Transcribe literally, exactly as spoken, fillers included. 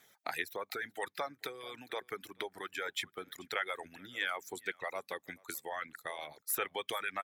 Da, este o dată importantă, nu doar pentru Dobrogea, ci pentru întreaga Românie. A fost declarată acum câțiva ani ca sărbătoare